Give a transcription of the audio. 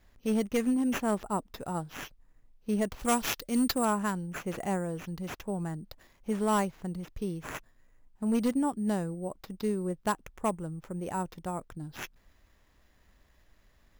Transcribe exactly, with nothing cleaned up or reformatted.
He had given himself up to us. He had thrust into our hands his errors and his torment, his life and his peace, and we did not know what to do with that problem from the outer darkness.